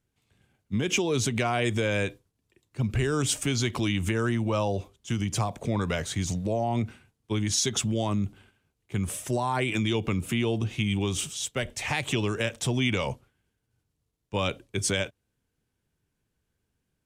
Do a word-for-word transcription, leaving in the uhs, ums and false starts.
Mitchell is a guy that compares physically very well to the top cornerbacks. He's long, I believe he's six one, can fly in the open field. He was spectacular at Toledo, but it's at